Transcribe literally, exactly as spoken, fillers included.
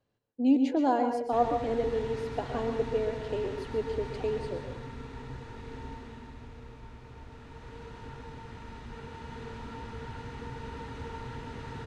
Neutralize all the enemies behind the barricades with your taser.